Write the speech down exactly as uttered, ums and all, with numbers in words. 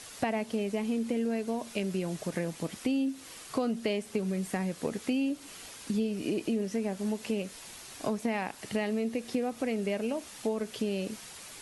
para que ese agente luego envíe un correo por ti, conteste un mensaje por ti, y, y, y uno se queda como que, o sea, realmente quiero aprenderlo porque